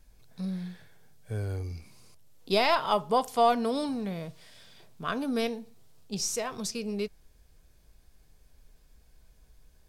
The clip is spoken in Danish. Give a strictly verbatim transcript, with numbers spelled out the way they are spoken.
Mm. Øhm. Ja, og hvorfor nogle, øh, mange mænd, især måske den lidt